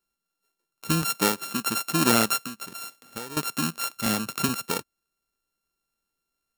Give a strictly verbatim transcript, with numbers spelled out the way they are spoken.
Kingsport features two rides features, Photo Speech and Kingsport.